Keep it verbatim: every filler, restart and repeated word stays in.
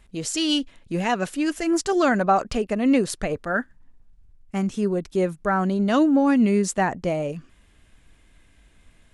You see, you have a few things to learn about taking a newspaper." And he would give Brownie no more news that day.